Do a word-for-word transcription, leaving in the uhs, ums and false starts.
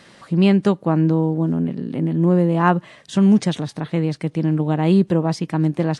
cuando, bueno, en el, en el nueve de Av son muchas las tragedias que tienen lugar ahí, pero básicamente las